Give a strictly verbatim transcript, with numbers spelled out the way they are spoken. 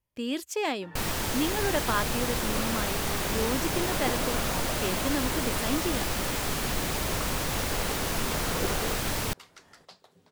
തീർച്ചയായും! നിങ്ങളുടെ പാർട്ടിയുടെ തീമുമായി യോജിക്കുന്ന തരത്തിൽ കേക്ക് നമുക്ക് ഡിസൈൻ ചെയ്യാം.